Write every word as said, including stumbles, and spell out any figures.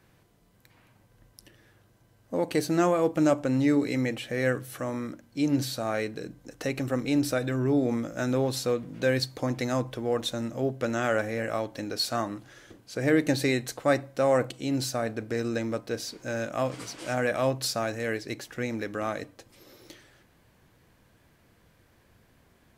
Okay, so now I open up a new image here from inside, taken from inside the room, and also there is pointing out towards an open area here out in the sun. So here you can see it's quite dark inside the building, but this uh, out area outside here is extremely bright.